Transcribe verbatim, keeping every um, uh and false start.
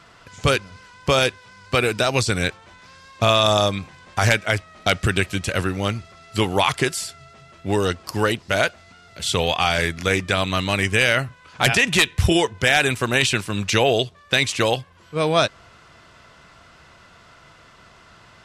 but but but that wasn't it. Um, I had I, I predicted to everyone the Rockets were a great bet, so I laid down my money there. Yeah. I did get poor bad information from Joel. Thanks, Joel. About what?